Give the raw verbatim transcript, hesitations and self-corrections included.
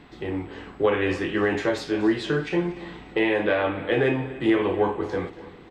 in what it is that you're interested in researching, and, um, and then being able to work with them.